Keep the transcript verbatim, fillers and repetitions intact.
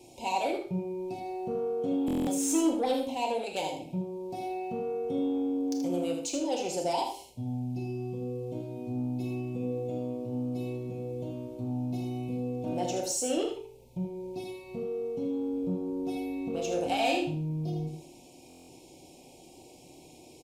pattern. A C one pattern again. And then we have two measures of F. A measure of C. Measure of A.